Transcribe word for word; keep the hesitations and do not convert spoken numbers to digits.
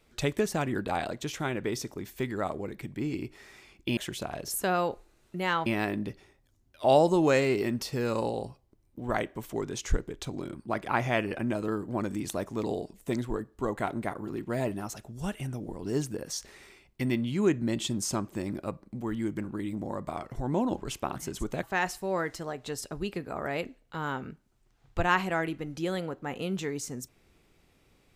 Take this out of your diet, like just trying to basically figure out what it could be. Exercise. So now. And all the way until right before this trip at Tulum, like I had another one of these like little things where it broke out and got really red. And I was like, what in the world is this? And then you had mentioned something uh, where you had been reading more about hormonal responses with that. Fast forward to like just a week ago, right? Um, but I had already been dealing with my injury since